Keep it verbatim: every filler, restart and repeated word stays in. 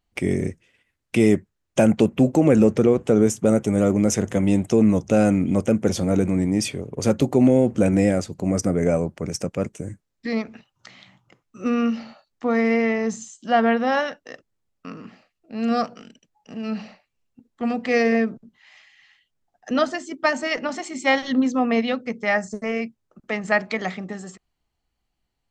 que, que tanto tú como el otro tal vez van a tener algún acercamiento no tan, no tan personal en un inicio. O sea, ¿tú cómo planeas o cómo has navegado por esta parte? Sí. Mm, pues la verdad, eh, mm, no, mm, como que no sé si pase, no sé si sea el mismo medio que te hace pensar que la gente es